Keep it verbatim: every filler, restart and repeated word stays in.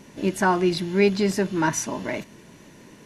It's all these ridges of muscle right